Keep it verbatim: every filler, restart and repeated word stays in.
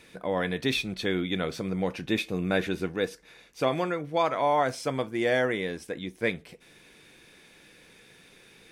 or in addition to, you know, some of the more traditional measures of risk. So I'm wondering, what are some of the areas that you think